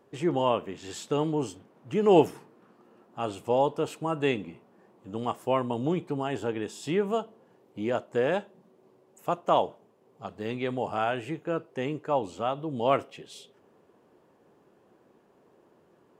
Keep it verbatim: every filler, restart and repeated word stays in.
De imóveis, estamos de novo às voltas com a dengue, de uma forma muito mais agressiva e até fatal. A dengue hemorrágica tem causado mortes.